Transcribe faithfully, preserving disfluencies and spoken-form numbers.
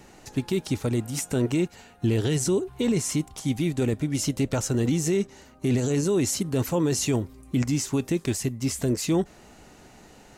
expliqué qu'il fallait distinguer les réseaux et les sites qui vivent de la publicité personnalisée et les réseaux et sites d'information. Il dit souhaiter que cette distinction